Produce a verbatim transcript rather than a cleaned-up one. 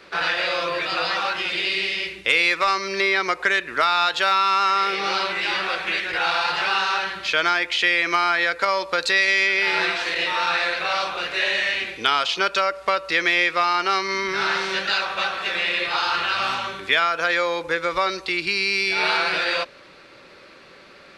Evam niyamakrid rajan Shanaikshemaya kalpate Nashnatak patyamevanam Vyadhayo bhivavantihi